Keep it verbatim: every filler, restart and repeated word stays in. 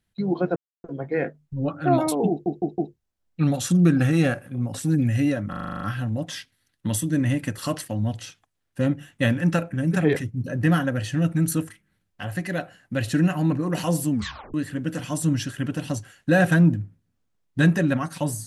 وغدا المجال. هو المقصود أوه، أوه، أوه، أوه. المقصود باللي هي المقصود ان هي معاها الماتش. المقصود ان هي كانت خاطفه الماتش. فاهم؟ يعني الانتر دي الانتر حقيقة. كانت متقدمه على برشلونه اتنين صفر. على فكره برشلونه هم بيقولوا حظه، ويخرب بيت الحظ ومش يخرب بيت الحظ. لا يا فندم، ده انت اللي معاك حظ.